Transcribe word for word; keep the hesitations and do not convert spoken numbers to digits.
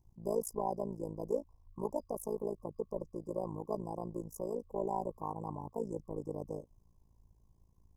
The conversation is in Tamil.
பெல்ஸ்வாதம் என்பது முகத்தசைகளை கட்டுப்படுத்துகிற முக நரம்பின் செயல் கோளாறு காரணமாக ஏற்படுகிறது.